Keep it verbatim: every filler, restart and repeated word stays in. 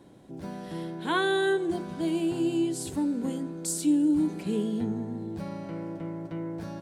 I'm the place from whence you came.